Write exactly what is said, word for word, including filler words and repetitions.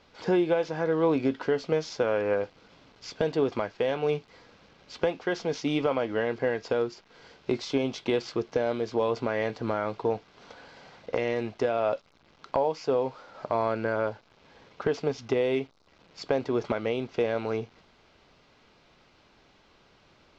tell you guys I had a really good Christmas. I uh, spent it with my family. Spent Christmas Eve at my grandparents' house. Exchanged gifts with them as well as my aunt and my uncle. And uh, also on uh, Christmas Day, spent it with my main family.